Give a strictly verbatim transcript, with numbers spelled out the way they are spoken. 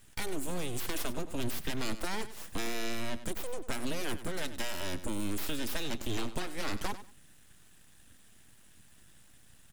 À nouveau, il fait ça beau pour une supplémentaire. Euh, peux-tu nous parler un peu là, de, pour ceux et celles là, qui n'ont pas vu encore?